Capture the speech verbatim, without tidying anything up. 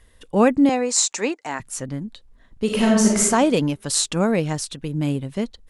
ordinary street accident becomes exciting if a story has to be made of it.